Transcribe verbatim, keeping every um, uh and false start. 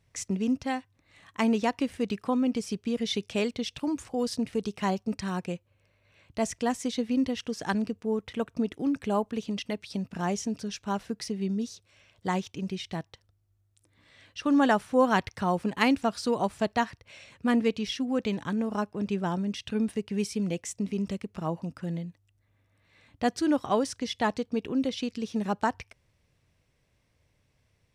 nächsten Winter, eine Jacke für die kommende sibirische Kälte, Strumpfhosen für die kalten Tage. Das klassische Winterschlussangebot lockt mit unglaublichen Schnäppchenpreisen so Sparfüchse wie mich leicht in die Stadt. Schon mal auf Vorrat kaufen, einfach so auf Verdacht, man wird die Schuhe, den Anorak und die warmen Strümpfe gewiss im nächsten Winter gebrauchen können. Dazu noch ausgestattet mit unterschiedlichen Rabatt